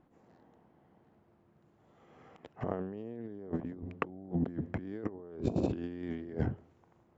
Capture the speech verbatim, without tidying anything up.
амелия в ютубе первая серия